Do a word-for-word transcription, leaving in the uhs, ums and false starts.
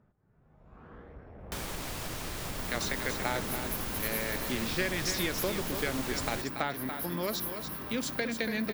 Que é o secretário é, que gerencia todo o governo do estado de estar junto conosco, e o superintendente